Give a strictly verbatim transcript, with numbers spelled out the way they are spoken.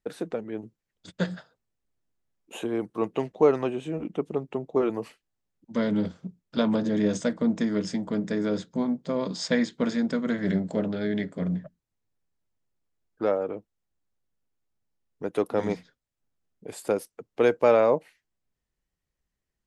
Ese también. Sí, de pronto un cuerno, yo sí de pronto un cuerno. Bueno, la mayoría está contigo, el cincuenta y dos punto seis por ciento prefiere un cuerno de unicornio. Claro, me toca a mí. Listo. ¿Estás preparado?